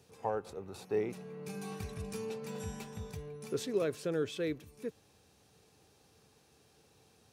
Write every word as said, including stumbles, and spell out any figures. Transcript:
parts of the state. The Sea Life Center saved fifty